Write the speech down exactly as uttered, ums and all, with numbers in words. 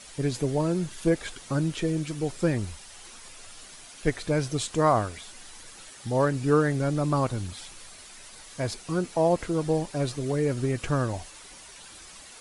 It is the one fixed, unchangeable thing, fixed as the stars, more enduring than the mountains, as unalterable as the way of the eternal.